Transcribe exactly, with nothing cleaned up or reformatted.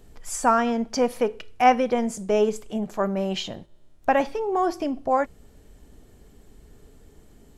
scientific, evidence-based information. But I think most important,